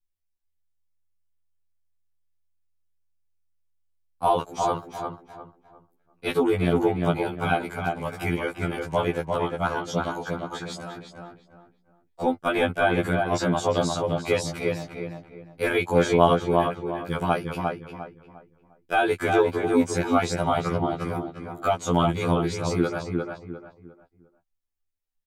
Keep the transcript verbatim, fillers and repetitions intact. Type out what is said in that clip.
Alkuun etulinjan komppanian päälliköt ovat kirjoittaneet valitettavan vähän sotakokemuksista. Komppanian päällikön asema sodassa on keskeinen, erikoislaatuinen ja vaikea. Päällikkö joutuu itse haistamaan romuutia, katsomaan vihollista silmä.